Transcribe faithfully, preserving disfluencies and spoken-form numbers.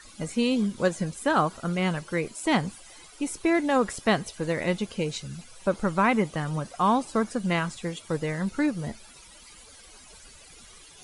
As he was himself a man of great sense, he spared no expense for their education, but provided them with all sorts of masters for their improvement.